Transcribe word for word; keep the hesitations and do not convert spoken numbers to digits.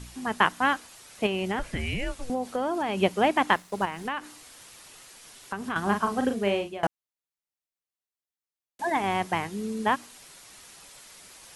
Mà tập á, thì nó sẽ vô cớ mà giật lấy bài tập của bạn đó. Cẩn thận là không có đưa về giờ. Đó là bạn đó